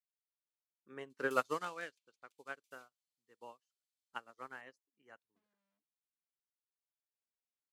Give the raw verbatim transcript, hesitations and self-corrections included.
Mentre la zona oest està coberta de bosc, a la zona est hi ha tundra.